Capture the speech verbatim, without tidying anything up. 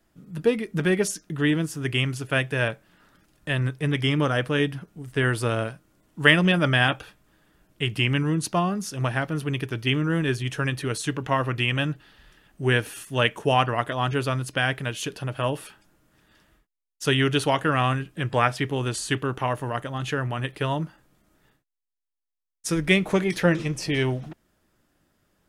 the big the biggest grievance of the game is the fact that in in the game mode I played, there's a randomly on the map a demon rune spawns, and what happens when you get the demon rune is you turn into a super powerful demon with like quad rocket launchers on its back and a shit ton of health. So you would just walk around and blast people with this super powerful rocket launcher and one hit kill them. So the game quickly turned into